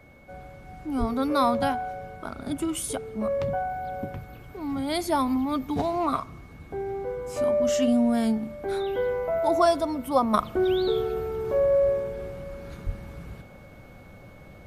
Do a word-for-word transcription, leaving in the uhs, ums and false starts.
鸟的脑袋本来就小嘛，我没想那么多嘛。要不是因为你，我会这么做吗？